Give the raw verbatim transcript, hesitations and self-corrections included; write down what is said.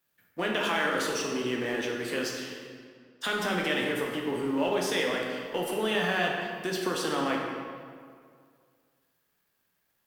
when to hire a social media manager, because time and time again I hear from people who always say like, oh, if only I had this person on my